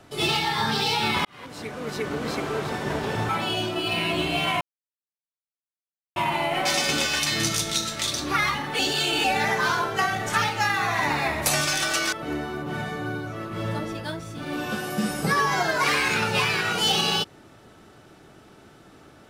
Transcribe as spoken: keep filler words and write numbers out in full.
恭喜恭喜恭喜恭喜！